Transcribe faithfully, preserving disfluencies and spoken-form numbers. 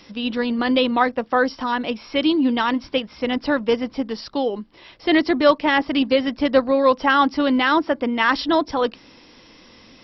Vedrine Monday marked the first time a sitting United States Senator visited the school. Senator Bill Cassidy visited the rural town to announce that the National Telecommunications